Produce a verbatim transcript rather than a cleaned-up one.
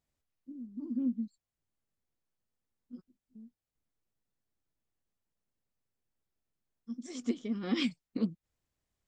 ついていけない。